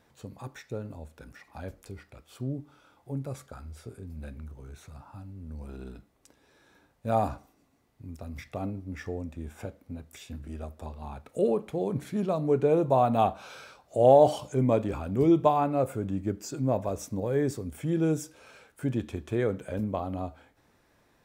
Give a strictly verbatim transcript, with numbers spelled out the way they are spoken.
zum Abstellen auf dem Schreibtisch dazu und das Ganze in Nenngröße H null. Ja, und dann standen schon die Fettnäpfchen wieder parat. O-Ton vieler Modellbahner. Och, immer die H null-Bahner, für die gibt es immer was Neues und vieles. Für die T T- und N-Bahner